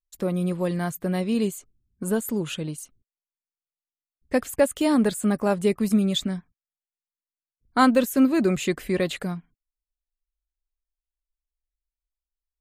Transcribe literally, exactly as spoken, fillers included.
что они невольно остановились, заслушались. Как в сказке Андерсена, Клавдия Кузьминишна. Андерсен — выдумщик, Фирочка.